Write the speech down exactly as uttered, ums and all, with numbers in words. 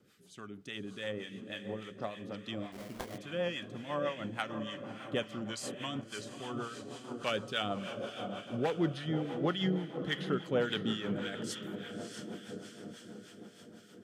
sort of day to day, and, and what are the problems I'm dealing with today and tomorrow, and how do we get through this month, this quarter. But um, what would you, what do you picture Claire to be in the next